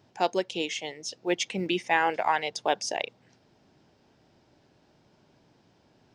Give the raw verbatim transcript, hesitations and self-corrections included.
publications which can be found on its website.